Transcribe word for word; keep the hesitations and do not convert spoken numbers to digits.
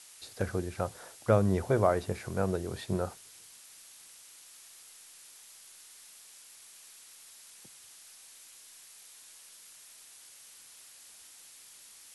在手机上。不知道你会玩一些什么样的游戏呢？